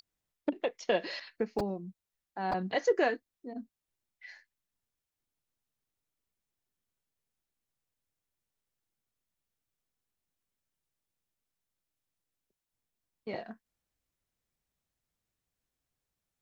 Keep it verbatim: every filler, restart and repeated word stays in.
to perform. Um, it's a good, yeah. Yeah.